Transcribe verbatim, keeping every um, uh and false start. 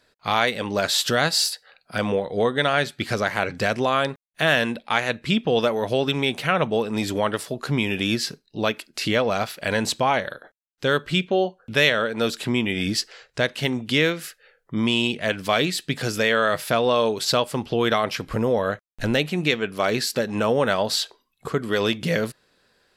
I am less stressed, I'm more organized because I had a deadline, and I had people that were holding me accountable in these wonderful communities like T L F and Inspire. There are people there in those communities that can give me advice because they are a fellow self-employed entrepreneur, and they can give advice that no one else could really give.